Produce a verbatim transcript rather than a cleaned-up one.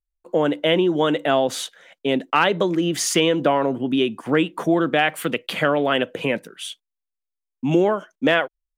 on anyone else. And I believe Sam Darnold will be a great quarterback for the Carolina Panthers. More, Matt